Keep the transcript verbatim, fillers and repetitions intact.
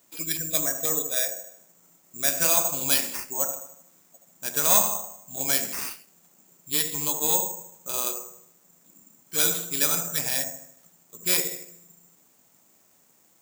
Distribution का method होता है method of moment. What method of moment, ये तुम लोग को ट्वेल्थ इलेवेंथ में है। ओके